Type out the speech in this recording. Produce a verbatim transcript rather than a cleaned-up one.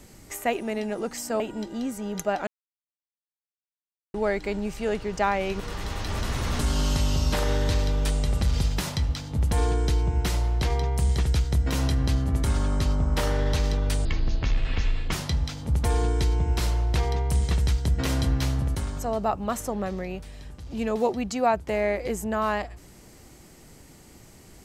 excitement and it looks so light and easy, but work and you feel like you're dying. It's all about muscle memory. You know, what we do out there is not